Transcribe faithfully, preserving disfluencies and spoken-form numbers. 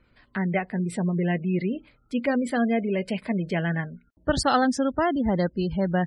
Anda akan bisa membela diri jika misalnya dilecehkan di jalanan. Persoalan serupa dihadapi Heba